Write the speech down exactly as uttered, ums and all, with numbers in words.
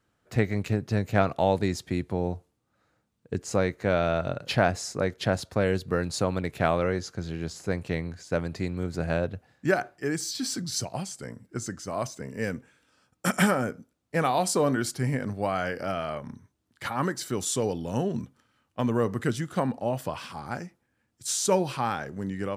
taking into account all these people. It's like uh, chess. Like chess players burn so many calories because they're just thinking seventeen moves ahead. Yeah, it's just exhausting. It's exhausting. And and I also understand why um, comics feel so alone on the road, because you come off a high. It's so high when you get off